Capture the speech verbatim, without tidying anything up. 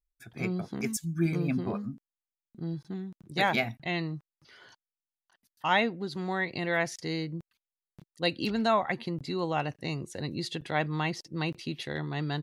for people. Mm-hmm. It's really mm-hmm. important. Mm-hmm. Yeah. yeah. And I was more interested, like, even though I can do a lot of things, and it used to drive my my teacher, my mentor,